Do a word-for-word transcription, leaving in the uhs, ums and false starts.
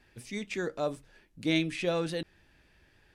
the future of game shows. And